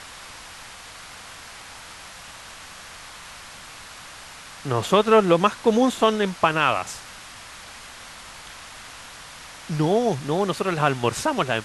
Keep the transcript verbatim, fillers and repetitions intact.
Nosotros lo más común son empanadas. No, no, nosotros las almorzamos las